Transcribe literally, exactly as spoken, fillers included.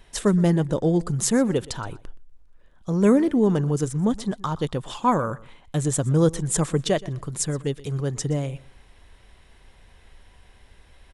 for men of the old conservative type. A learned woman was as much an object of horror as is a militant suffragette in conservative England today.